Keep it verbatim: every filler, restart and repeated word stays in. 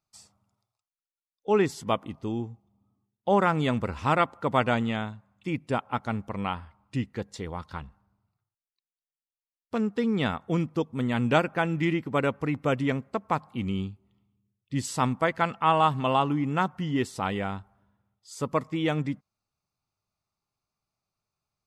Oleh sebab itu, orang yang berharap kepadanya tidak akan pernah dikecewakan. Pentingnya untuk menyandarkan diri kepada pribadi yang tepat ini disampaikan Allah melalui Nabi Yesaya seperti yang di